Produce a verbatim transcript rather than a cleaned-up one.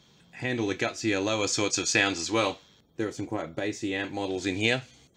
handle the gutsier lower sorts of sounds as well. There are some quite bassy amp models in here.